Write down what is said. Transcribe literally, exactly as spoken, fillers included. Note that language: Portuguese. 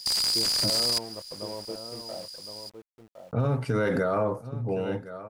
Atenção, dá pra dar uma boa esquentada, pra dar uma boa esquentada. Ah, que legal, que bom. Que legal.